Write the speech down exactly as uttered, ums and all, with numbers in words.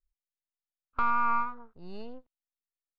이